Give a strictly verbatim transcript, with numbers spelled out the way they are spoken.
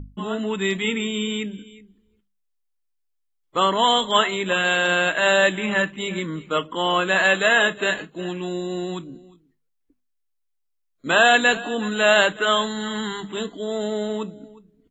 مدبرين فراغ إلى آلهتهم فقال ألا تأكلون ما لكم لا تنطقون